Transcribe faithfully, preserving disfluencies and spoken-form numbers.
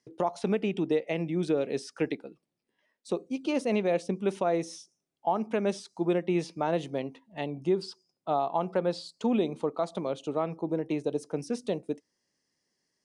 proximity to the end user is critical. So E K S Anywhere simplifies on-premise Kubernetes management and gives uh, on-premise tooling for customers to run Kubernetes that is consistent with